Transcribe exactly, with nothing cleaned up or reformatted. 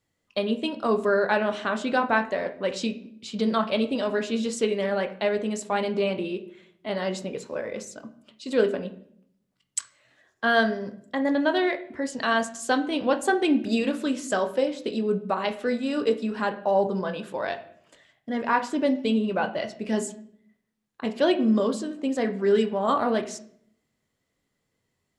anything over. I don't know how she got back there. Like, she she didn't knock anything over. She's just sitting there like everything is fine and dandy, and I just think it's hilarious. So she's really funny. Um, and then another person asked something, what's something beautifully selfish that you would buy for you if you had all the money for it? And I've actually been thinking about this because I feel like most of the things I really want are like